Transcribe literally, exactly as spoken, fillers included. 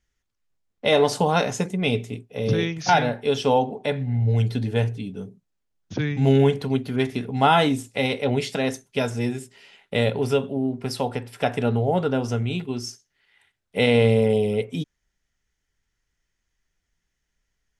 É, lançou recentemente. É, Sim, sim, cara, eu jogo, é muito divertido. sim. Muito, muito divertido. Mas é, é um estresse, porque às vezes é, os a- o pessoal quer ficar tirando onda, né? Os amigos. É,